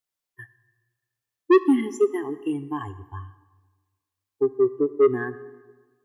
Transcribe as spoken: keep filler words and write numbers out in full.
Mikähän sitä oikein vaivaa? Puhu tukunaan.